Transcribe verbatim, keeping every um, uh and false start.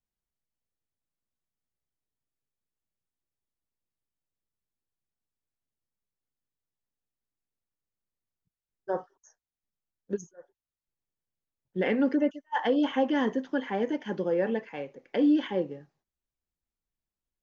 بالظبط. بالظبط. لانه كده كده اي حاجه هتدخل حياتك هتغير لك حياتك، اي حاجه.